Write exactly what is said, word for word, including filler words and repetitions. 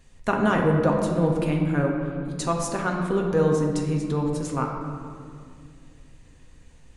That night when Doctor North came home, he tossed a handful of bills into his daughter's lap.